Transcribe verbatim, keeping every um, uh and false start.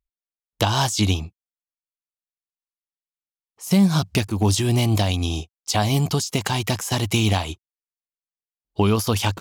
ダージリン。せんはっぴゃくごじゅうねんだいに茶園として開拓されて以来、およそひゃく